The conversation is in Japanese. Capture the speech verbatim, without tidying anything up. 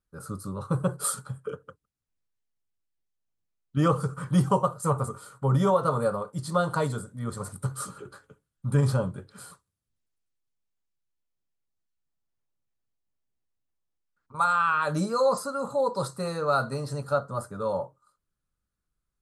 です、普通の。利用、利用はしまったです。もう利用は多分ね、あの、いちまん回以上利用しますけど。電車なんて。まあ、利用する方としては電車にかかってますけど、